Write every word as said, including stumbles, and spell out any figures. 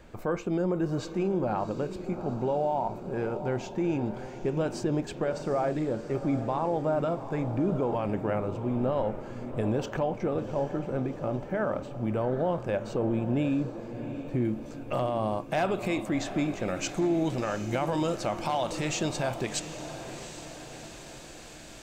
The First Amendment is a steam valve. It lets people blow off uh, their steam. It lets them express their ideas. If we bottle that up, they do go underground, as we know, in this culture, other cultures, and become terrorists. We don't want that. So we need to uh, advocate free speech in our schools and our governments. Our politicians have to